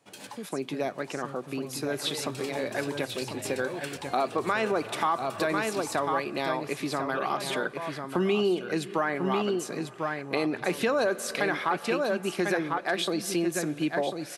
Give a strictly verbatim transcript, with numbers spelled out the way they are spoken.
definitely do that like in a heartbeat. So that's just something I, I would definitely consider. Uh, but my like top uh, dynasty like, style right now, if he's on my roster, for me is Brian Robinson. Is Brian Robinson. And I feel that it's kind of hot takey because I've actually seen some people